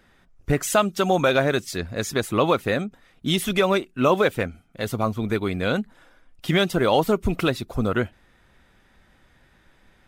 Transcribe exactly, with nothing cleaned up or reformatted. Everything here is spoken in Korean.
백삼 점 오 메가헤르츠 에스비에스 러브 에프엠, 이수경의 러브 에프엠에서 방송되고 있는 김현철의 어설픈 클래식 코너를